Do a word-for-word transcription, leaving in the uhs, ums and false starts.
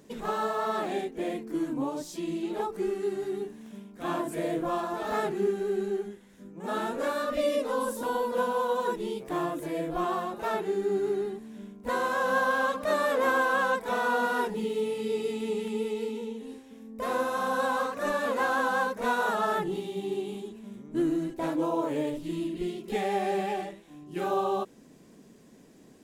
生えてくも白く風はある学びの園に風渡る高らかに高らかに歌声響けよ